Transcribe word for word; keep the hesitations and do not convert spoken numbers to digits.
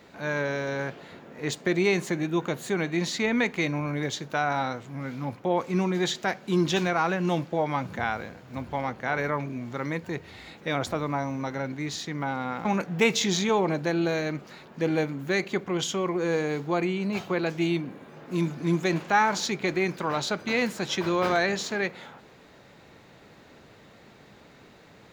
eh, esperienze di educazione d'insieme che in un'università non può, in un'università in generale non può mancare, non può mancare. Era un, veramente era stata una, una grandissima una decisione del, del vecchio professor eh, Guarini, quella di in, inventarsi che dentro la Sapienza ci doveva essere